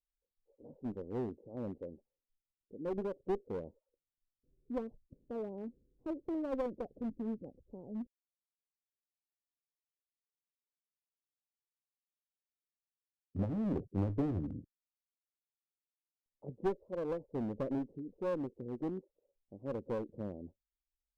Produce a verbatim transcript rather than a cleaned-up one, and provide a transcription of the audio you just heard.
Lessons are really challenging, but maybe that's good for us. Yes, they are. Hopefully I won't get confused next time. Now listen again. I just had a lesson with that new teacher, Mister Higgins. I had a great time.